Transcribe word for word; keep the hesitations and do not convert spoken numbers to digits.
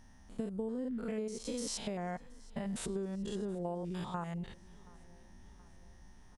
The bullet grazed his hair and flew into the wall behind.